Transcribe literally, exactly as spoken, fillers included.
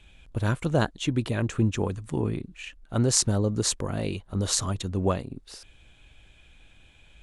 But after that she began to enjoy the voyage, and the smell of the spray, and the sight of the waves.